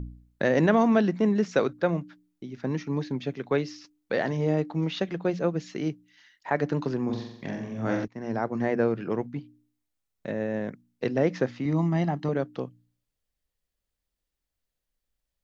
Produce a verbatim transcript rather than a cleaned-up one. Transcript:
آه، انما هما الاتنين لسه قدامهم يفنشوا الموسم بشكل كويس. يعني هي هيكون مش شكل كويس قوي، بس ايه، حاجه تنقذ الموسم. يعني هو الاتنين هيلعبوا نهائي دوري الاوروبي. آه، اللي هيكسب فيهم هيلعب دوري ابطال.